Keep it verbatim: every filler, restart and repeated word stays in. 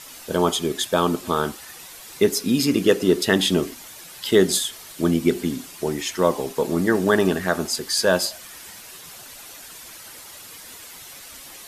that I want you to expound upon. It's easy to get the attention of kids when you get beat or you struggle, but when you're winning and having success,